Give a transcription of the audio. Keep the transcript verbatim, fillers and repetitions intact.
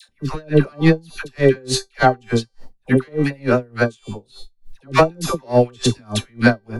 including onions, potatoes, cabbages, and a great many other vegetables, an abundance of all which is now to be met with.